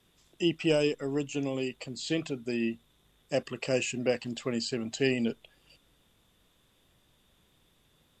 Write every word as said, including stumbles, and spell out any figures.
E P A originally consented the application back in twenty seventeen. It